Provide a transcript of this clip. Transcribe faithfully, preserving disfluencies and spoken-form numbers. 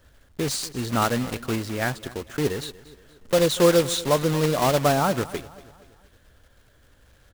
This is not an ecclesiastical treatise, but a sort of slovenly autobiography.